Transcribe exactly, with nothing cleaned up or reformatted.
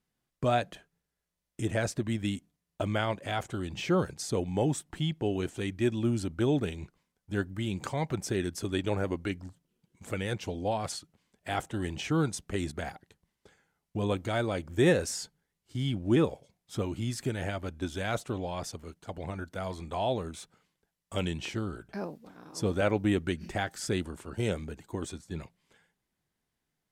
but it has to be the amount after insurance. So most people, if they did lose a building, they're being compensated so they don't have a big financial loss after insurance pays back. Well, a guy like this, he will. So he's going to have a disaster loss of a couple hundred thousand dollars uninsured. Oh, wow. So that'll be a big tax saver for him. But, of course, it's, you know,